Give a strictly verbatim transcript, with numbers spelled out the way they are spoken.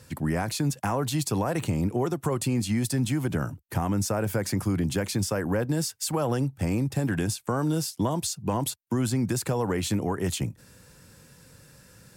reactions, allergies to lidocaine, or the proteins used in Juvederm. Common side effects include injection site redness, swelling, pain, tenderness, firmness, lumps, bumps, bruising, discoloration, or itching.